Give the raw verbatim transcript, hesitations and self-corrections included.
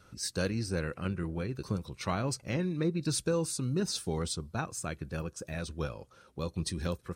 studies that are underway, the clinical trials, and maybe dispel some myths for us about psychedelics as well. Welcome to Health Professionals.